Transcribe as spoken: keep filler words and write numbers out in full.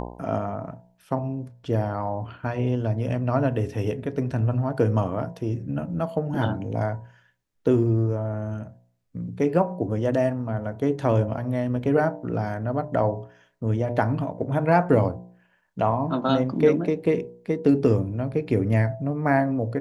Ờ, phong trào hay là như em nói là để thể hiện cái tinh thần văn hóa cởi mở á, thì nó nó không hẳn Dạ. là từ ờ, cái gốc của người da đen, mà là cái thời mà anh nghe mấy cái rap là nó bắt đầu người da trắng họ cũng hát rap rồi À, đó, vâng, nên cũng cái đúng đấy. cái cái cái tư tưởng nó, cái kiểu nhạc nó mang một cái